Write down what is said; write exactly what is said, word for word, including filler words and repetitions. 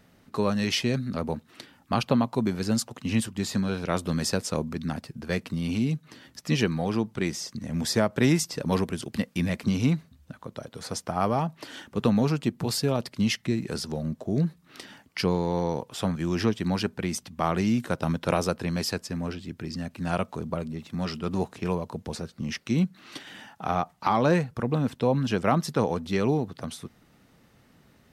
kovanejšie, lebo máš tam akoby väzenskú knižnicu, kde si môžeš raz do mesiaca objednať dve knihy, s tým, že môžu prísť, nemusia prísť, a môžu prísť úplne iné knihy, ako to aj to sa stáva. Potom môžu ti posielať knižky zvonku, čo som využil, ti môže prísť balík a tam je to raz za tri mesiace, môže ti prísť nejaký nárokový balík, kde ti môže do dvoch kilogramov ako poslať knižky. A, ale problém je v tom, že v rámci toho oddielu, tam sú